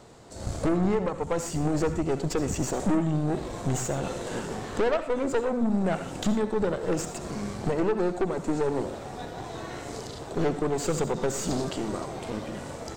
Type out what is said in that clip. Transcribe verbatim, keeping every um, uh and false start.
Koyeba papa Simon Zate qui a tout ça les six cents bolingo misala. Pour la famille ça va muna qui est côté dans l'est. Mais il est comme à tes amis. Reconnaissance à papa Simon qui est mort.